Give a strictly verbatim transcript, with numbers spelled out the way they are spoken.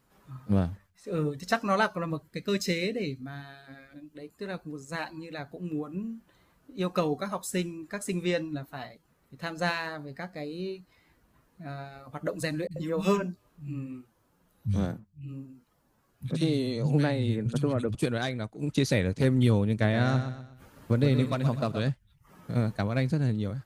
Vâng. Ừ, thì chắc nó là là một cái cơ chế để mà đấy, tức là một dạng như là cũng muốn yêu cầu các học sinh, các sinh viên là phải, phải tham gia về các cái à, hoạt động rèn luyện nhiều hơn. Ừ. Vâng. Ừ. Thì hôm nay nói chung là được chuyện với anh là cũng chia sẻ được thêm nhiều những cái uh, vấn đề liên quan đến học tập rồi đấy. Uh, cảm ơn anh rất là nhiều ấy.